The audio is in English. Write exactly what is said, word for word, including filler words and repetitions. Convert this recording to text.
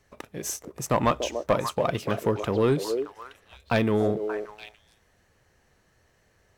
It's it's not much, but it's what I can afford to lose. I know